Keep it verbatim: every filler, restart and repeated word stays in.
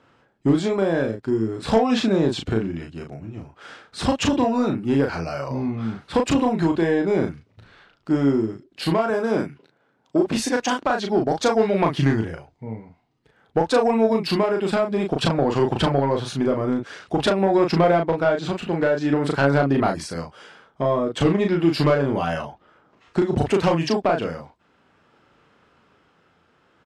요즘에 그 서울 시내의 집회를 얘기해보면요. 서초동은 얘기가 달라요. 음. 서초동 교대는 그 주말에는 오피스가 쫙 빠지고 먹자골목만 기능을 해요. 음. 먹자골목은 주말에도 사람들이 곱창 먹어. 저도 곱창 먹으러 갔었습니다만은 곱창 먹으러 주말에 한번 가야지 서초동 가야지 이러면서 가는 사람들이 막 있어요. 어, 젊은이들도 주말에는 와요. 그리고 법조타운이 쭉 빠져요.